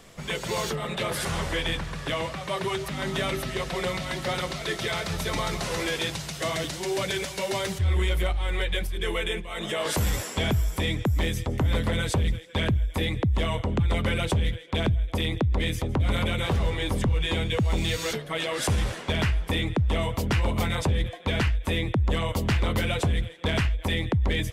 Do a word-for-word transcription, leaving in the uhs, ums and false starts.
The program just with it. Yo, have a good time, girl. Free up on your mind, kind of body can't hit your man, cool with it. Cause you are the number one, girl. Wave your hand, make them see the wedding band. Yo, shake that thing, miss. Kinda, kinda shake that thing. Yo, Annabella, shake that thing, miss. Donna, Donna, yo, Miss Jody and the one named Rebecca. Yo, shake that thing. Yo, Joanna, shake that thing. Yo, Annabella, shake that thing, miss.